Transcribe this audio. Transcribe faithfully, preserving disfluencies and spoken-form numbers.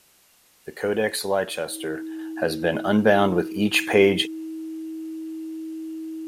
The Codex Leicester has been unbound with each page